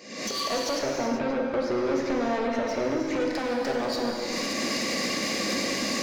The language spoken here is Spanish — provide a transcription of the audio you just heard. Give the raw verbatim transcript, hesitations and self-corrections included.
Estos ejemplos de posibles generalizaciones ciertamente no son